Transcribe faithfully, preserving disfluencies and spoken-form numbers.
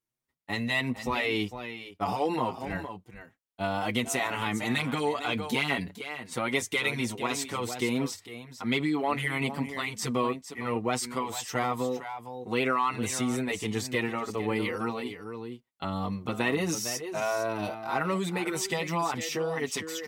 and then play, and then play the home the opener, home opener. Uh, against uh, Anaheim, and then go, and then again. go again. So I guess getting so these getting West Coast West games, Coast games uh, maybe we won't hear any complaints about, you know, West you know, Coast West travel. travel. Later on in the season, they can just get it out of the way early. early. Um, but that is, uh, I don't know who's making the schedule. I'm sure it's ext-